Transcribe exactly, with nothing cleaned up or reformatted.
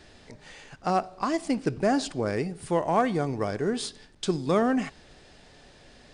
Uh, I think the best way for our young writers to learn